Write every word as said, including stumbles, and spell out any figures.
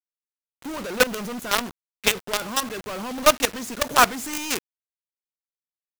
พูดแต่เรื่องเดิมซ้ำๆเก็บกวาดห้องเก็บกวาดห้องมันก็เก็บไปสิก็กวาดไปสิ